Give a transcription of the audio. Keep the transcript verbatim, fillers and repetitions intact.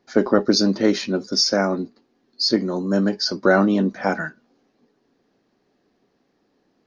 A graphic representation of the sound signal mimics a Brownian pattern.